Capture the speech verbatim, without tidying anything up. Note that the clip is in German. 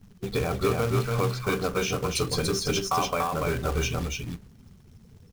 D D R bürgerlich, volksbildnerische und sozialistisch arbeitende Bildnerische